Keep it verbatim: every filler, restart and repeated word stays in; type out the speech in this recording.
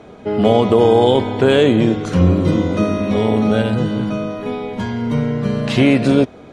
戻ってゆくのね気づ